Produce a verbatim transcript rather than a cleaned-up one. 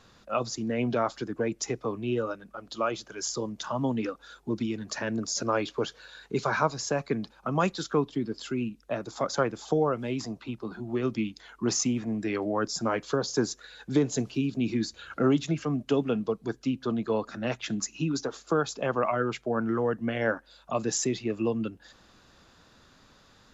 obviously named after the great Tip O'Neill, and I'm delighted that his son Tom O'Neill will be in attendance tonight. But if I have a second, I might just go through the three, uh, the sorry, the four amazing people who will be receiving the awards tonight. First is Vincent Keaveney, who's originally from Dublin but with deep Donegal connections. He was the first ever Irish-born Lord Mayor of the City of London.